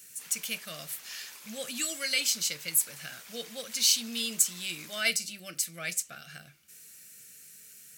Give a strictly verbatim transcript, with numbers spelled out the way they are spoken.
To kick off, what your relationship is with her. What what does she mean to you? Why did you want to write about her?